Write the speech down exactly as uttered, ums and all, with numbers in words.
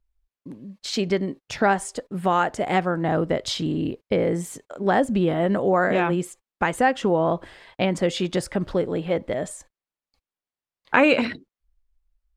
she didn't trust Vought to ever know that she is lesbian or yeah. at least bisexual. And so she just completely hid this. I,